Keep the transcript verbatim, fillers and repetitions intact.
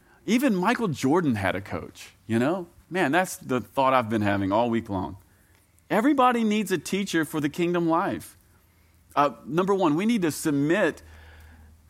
Even Michael Jordan had a coach, you know? Man, that's the thought I've been having all week long. Everybody needs a teacher for the kingdom life. Uh, number one, we need to submit